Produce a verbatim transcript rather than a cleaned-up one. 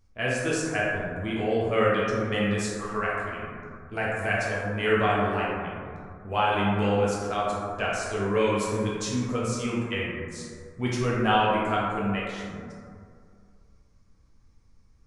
As this happened, we all heard a tremendous crackling, like that of nearby lightning, while enormous clouds of dust arose from the two concealed ends, which were now become connections.